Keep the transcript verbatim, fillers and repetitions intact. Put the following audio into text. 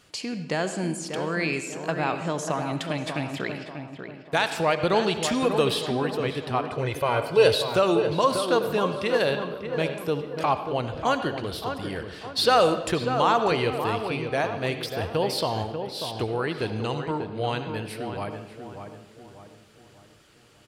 Two dozen stories about Hillsong in twenty twenty-three. That's right, but only two of those stories made the top twenty-five list, though most of them did make the top one hundred list of the year. So, to my way of thinking, that makes the Hillsong story the number one ministry-wide